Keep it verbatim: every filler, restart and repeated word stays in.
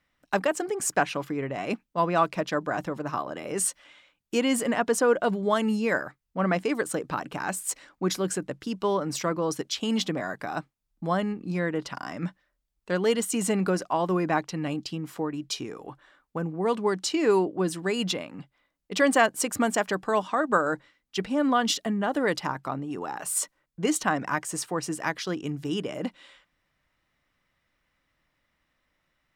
I've got something special for you today while we all catch our breath over the holidays. It is an episode of One Year, one of my favorite Slate podcasts, which looks at the people and struggles that changed America one year at a time. Their latest season goes all the way back to nineteen forty-two, when World War Two was raging. It turns out six months after Pearl Harbor, Japan launched another attack on the U S. This time, Axis forces actually invaded.